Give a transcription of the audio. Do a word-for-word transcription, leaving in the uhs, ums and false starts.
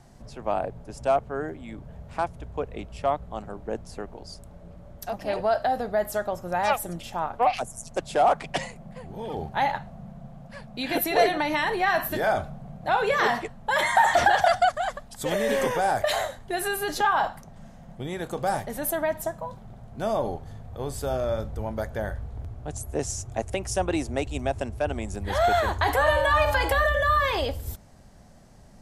survive. To stop her, you have to put a chalk on her red circles. Okay, okay. What are the red circles? Because I have some chalk. Oh, it's the chalk? Whoa. I, you can see Wait. that in my hand? Yeah. It's the, yeah. Oh, yeah. So we need to go back. This is the chalk. We need to go back. Is this a red circle? No. It was uh, the one back there. What's this? I think somebody's making methamphetamines in this kitchen. I got a knife! I got a knife!